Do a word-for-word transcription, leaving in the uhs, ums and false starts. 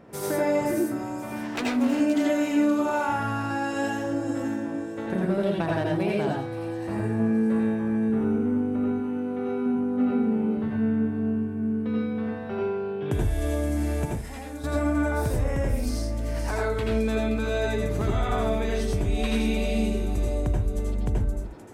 Promoted by Manuela.